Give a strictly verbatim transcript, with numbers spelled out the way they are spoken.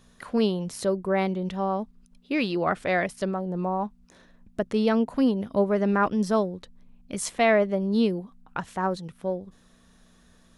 Queen, so grand and tall, here you are fairest among them all. But the young queen over the mountains old is fairer than you a thousandfold.